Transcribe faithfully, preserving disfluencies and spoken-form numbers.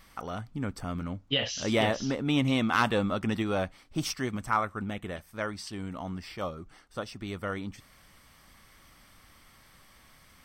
you know, Terminal. Yes. Uh, yeah, yes. M- me and him, Adam, are going to do a history of Metallica and Megadeth very soon on the show. So that should be a very interesting.